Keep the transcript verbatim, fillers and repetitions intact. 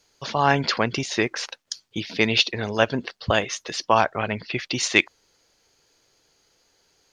Qualifying twenty-sixth, he finished in eleventh place despite running fifty-sixth.